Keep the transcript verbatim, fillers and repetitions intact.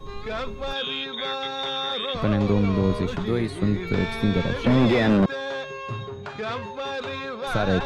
Până în două mii douăzeci și doi sunt extindere așa. Indian. Sare